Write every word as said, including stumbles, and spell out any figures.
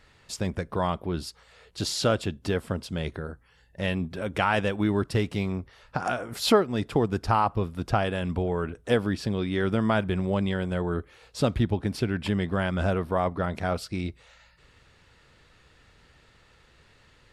just think that Gronk was just such a difference maker and a guy that we were taking uh, certainly toward the top of the tight end board every single year. There might have been one year in there where some people considered Jimmy Graham ahead of Rob Gronkowski.